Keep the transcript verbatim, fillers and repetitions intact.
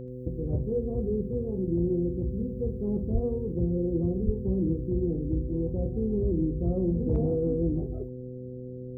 C'est la saison des fériés, et que plus que ton chose, j'en ai pas l'autre, et que t'as fait les choses.